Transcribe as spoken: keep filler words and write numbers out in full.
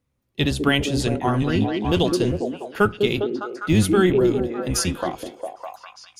It has branches in Armley, Middleton, Kirkgate, Dewsbury Road, and Seacroft.